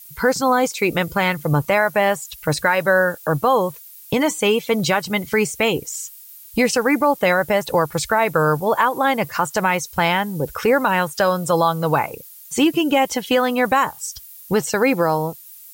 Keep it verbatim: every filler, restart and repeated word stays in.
Personalized treatment plan from a therapist, prescriber, or both in a safe and judgment-free space. Your Cerebral therapist or prescriber will outline a customized plan with clear milestones along the way, so you can get to feeling your best. With Cerebral,